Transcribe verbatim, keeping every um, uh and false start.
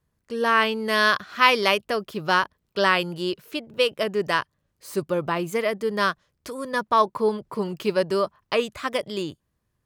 ꯀ꯭ꯂꯥꯏꯟꯠꯅ highlight ꯇꯧꯈꯤꯕ ꯀ꯭ꯂꯥꯏꯟꯠꯒꯤ feedback ꯑꯗꯨꯗ supervisor ꯑꯗꯨꯅ ꯊꯨꯅ ꯄꯥꯎꯈꯨꯝ ꯈꯨꯝꯈꯤꯕꯗꯨ ꯑꯩ ꯊꯥꯒꯠꯂꯤ꯫